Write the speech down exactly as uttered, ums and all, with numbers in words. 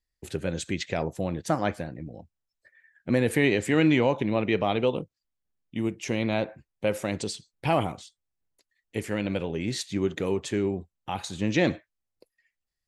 to Venice Beach, California. It's not like that anymore. I mean, if you're if you're in New York and you want to be a bodybuilder, you would train at Bev Francis Powerhouse. If you're in the Middle East, you would go to Oxygen Gym.